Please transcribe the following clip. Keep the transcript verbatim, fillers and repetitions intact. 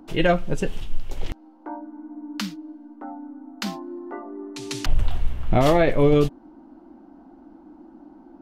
You know, that's it. All right, oil.